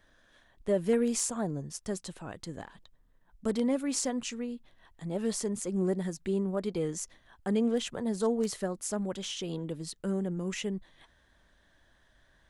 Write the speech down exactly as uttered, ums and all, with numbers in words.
Their very silence testified to that. But in every century, and ever since England has been what it is, an Englishman has always felt somewhat ashamed of his own emotion